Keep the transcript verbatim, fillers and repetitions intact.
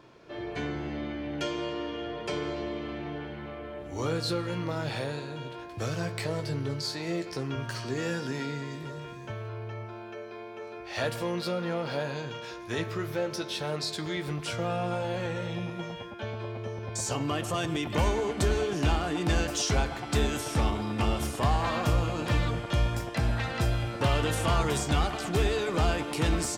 Words are in my head, but I can't enunciate them clearly. Headphones on your head, they prevent a chance to even try. Some might find me borderline attractive from afar, but afar is not where I can